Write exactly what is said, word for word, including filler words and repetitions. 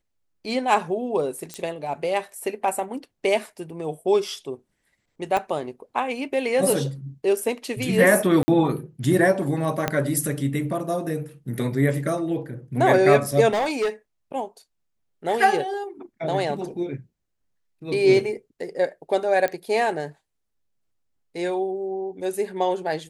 E na rua, se ele estiver em lugar aberto, se ele passar muito perto do meu rosto, me dá pânico. Aí, beleza, eu, Nossa, j- eu sempre tive isso. direto eu vou, direto eu vou no atacadista aqui, tem pardal dentro. Então tu ia ficar louca no Não, eu, mercado, ia- eu sabe? não ia. Pronto, não ia, Caramba, não cara, que entro. loucura, que E loucura. ele, eh, eh, quando eu era pequena, eu, meus irmãos mais